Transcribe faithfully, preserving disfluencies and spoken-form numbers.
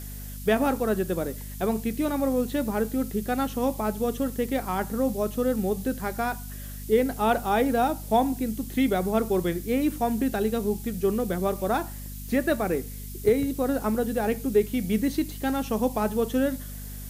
ব্যবহার করা যেতে পারে। এবং তৃতীয় নম্বর বলছে ভারতীয় ঠিকানা সহ পাঁচ বছর থেকে আঠেরো বছরের মধ্যে থাকা এনআরআইরা ফর্ম কিন্তু থ্রি ব্যবহার করবেন। এই ফর্মটি তালিকাভুক্তির জন্য ব্যবহার করা যেতে পারে। এই পরে আমরা যদি আরেকটু দেখি, বিদেশি ঠিকানা সহ পাঁচ বছরের